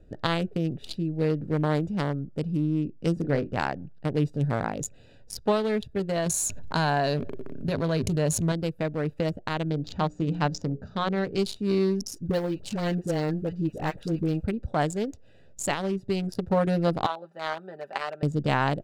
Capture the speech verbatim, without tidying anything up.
I think she would remind him that he is a great dad, at least in her eyes. Spoilers for this uh, that relate to this. Monday, February fifth, Adam and Chelsea have some Connor issues. Billy chimes in, but he's actually being pretty pleasant. Sally's being supportive of all of them and of Adam as a dad.